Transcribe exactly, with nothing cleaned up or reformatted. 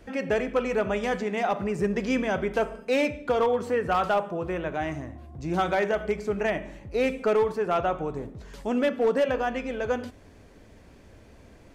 के दरीपली रमैया जी ने अपनी जिंदगी में अभी तक एक करोड़ से ज्यादा पौधे लगाए हैं। जी हां गाइस, आप ठीक सुन रहे हैं, एक करोड़ से ज्यादा पौधे। उनमें पौधे लगाने की लगन